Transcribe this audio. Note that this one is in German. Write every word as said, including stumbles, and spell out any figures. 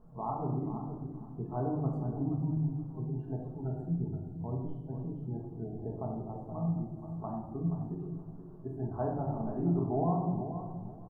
Wahre Leben, die Teilung von zwei Umsätzen und den schlechten Erziehungen. Heute spreche ich mit Stefanie Assmann, die ist zweiundfünfzig, ist in Haltern am See geboren,